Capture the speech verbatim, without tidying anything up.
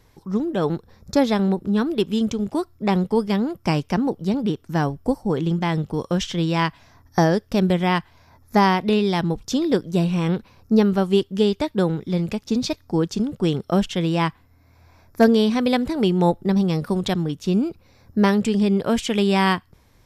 rúng động cho rằng một nhóm điệp viên Trung Quốc đang cố gắng cài cắm một gián điệp vào Quốc hội Liên bang của Australia ở Canberra, và đây là một chiến lược dài hạn nhằm vào việc gây tác động lên các chính sách của chính quyền Australia. Vào ngày hai mươi lăm tháng mười một năm hai nghìn không trăm mười chín, mạng truyền hình Australia